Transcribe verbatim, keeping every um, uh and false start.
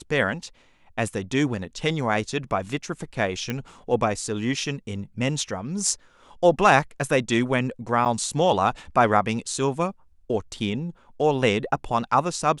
transparent, as they do when attenuated by vitrification or by solution in menstruums, or black as they do when ground smaller by rubbing silver or tin or lead upon other substances